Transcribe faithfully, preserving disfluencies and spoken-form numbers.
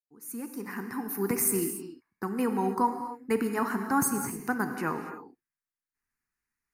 是一件很痛苦的事，懂了武功，你便有很多事情不能做。